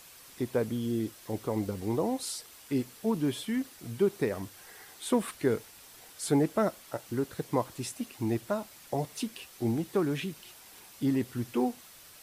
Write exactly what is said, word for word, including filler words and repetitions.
est habillé en corne d'abondance et au-dessus deux termes. Sauf que ce n'est pas, le traitement artistique n'est pas antique ou mythologique. Il est plutôt